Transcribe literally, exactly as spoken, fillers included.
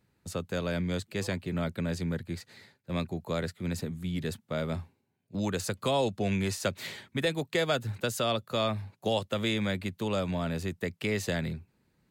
sateella ja myös kesänkin aikana esimerkiksi tämän kuun kahdeskymmenesviides päivä Uudessa Kaupungissa. Miten kun kevät tässä alkaa kohta viimeinkin tulemaan ja sitten kesä, niin